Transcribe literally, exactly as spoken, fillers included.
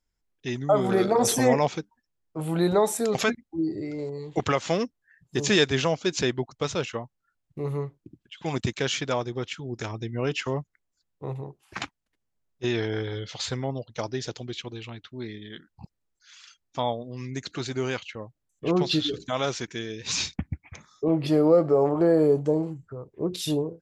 Et nous, Ah, vous les euh, à ce lancez, moment-là, en fait, vous les lancez au en fait, truc et... et- au plafond. Et tu sais, il y a des gens, en fait, ça avait beaucoup de passages, tu vois. Mhm, Du coup, on était cachés derrière des voitures ou derrière des murets, tu vois. mhm. Et euh, forcément, on regardait, ça tombait sur des gens et tout. Et enfin, on explosait de rire, tu vois. Et je pense Ok, que ce souvenir-là, c'était. ok, ouais, bah en vrai, dingue, quoi. Ok.